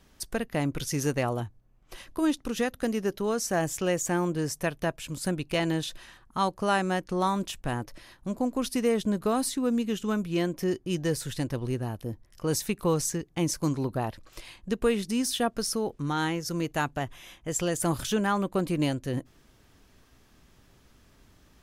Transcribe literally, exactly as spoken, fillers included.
para quem precisa dela. Com este projeto, candidatou-se à seleção de startups moçambicanas ao Climate Launchpad, um concurso de ideias de negócio amigas do ambiente e da sustentabilidade. Classificou-se em segundo lugar. Depois disso, já passou mais uma etapa, a seleção regional no continente.